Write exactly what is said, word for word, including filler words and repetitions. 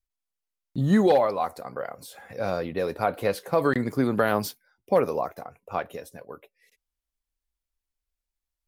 You are Locked On Browns, uh, your daily podcast covering the Cleveland Browns, part of the Locked On Podcast Network.